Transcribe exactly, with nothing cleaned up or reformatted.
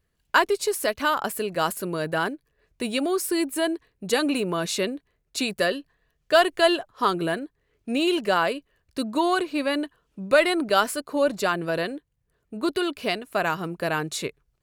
اَتہِ چھِ سٮ۪ٹھاہ اصٕل گاسہٕ مٲدان تہٕ یِمو سۭتۍ زن جنگلی مٲشن، چیتل، کرکل ہانگلن، نیل گاے تہٕ گور ہِوٮ۪ن بڑٮ۪ن گاسہٕ خور جانورن گُتُل کھٮ۪ن فراہم کران چھِ ۔